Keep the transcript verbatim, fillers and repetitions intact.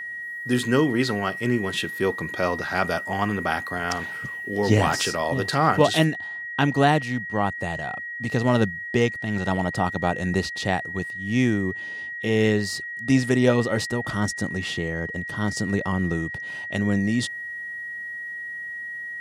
there's no reason why anyone should feel compelled to have that on in the background or yes. watch it all yes. the time. Well, Just, and I'm glad you brought that up, because one of the big things that I want to talk about in this chat with you is these videos are still constantly shared and constantly on loop. And when these